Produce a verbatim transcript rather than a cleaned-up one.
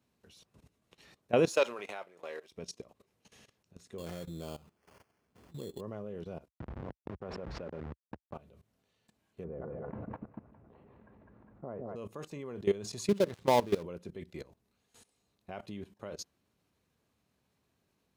Now this doesn't really have any layers, but still. Let's go ahead and, uh, wait, where are my layers at? I'll press F seven, find them. Here they are. They are. All right, so the first thing you want to do, this seems like a small deal, but it's a big deal. After you press